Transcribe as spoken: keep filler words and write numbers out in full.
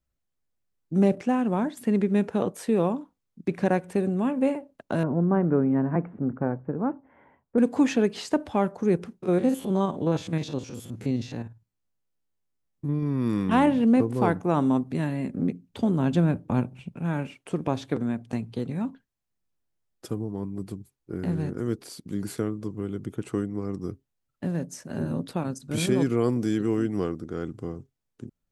Map'ler var. Seni bir map'e atıyor. Bir karakterin var ve e, online bir oyun yani herkesin bir karakteri var. Böyle koşarak işte parkur yapıp böyle sona ulaşmaya çalışıyorsun finish'e. Hmm, Her map tamam. farklı ama yani tonlarca map var. Her tur başka bir map denk geliyor. Tamam, anladım. Ee, Evet, evet, bilgisayarda da böyle birkaç oyun vardı. evet, Ee, e, o tarz Bir böyle. şey Run diye bir oyun vardı galiba.